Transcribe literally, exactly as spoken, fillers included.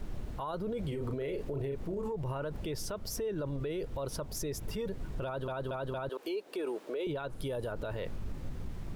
आधुनिक युग में उन्हें पूर्व भारत के सबसे लंबे और सबसे स्थिर राज राज राज राज एक के रूप में याद किया जाता है।